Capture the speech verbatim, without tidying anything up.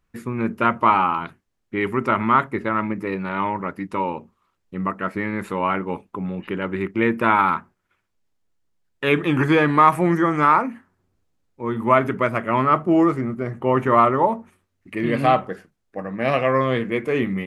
es una etapa que disfrutas más que solamente de nadar un ratito en vacaciones o algo, como que la bicicleta es inclusive más funcional, o igual te puedes sacar un apuro si no tienes coche o algo, y que digas, Ujú. ah, pues por lo menos agarro una bicicleta y me,